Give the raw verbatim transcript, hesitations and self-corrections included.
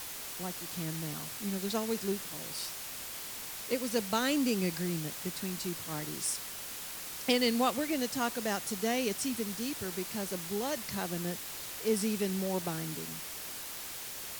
like you can now. You know, there's always loopholes. It was a binding agreement between two parties. And in what we're going to talk about today, it's even deeper because a blood covenant is even more binding.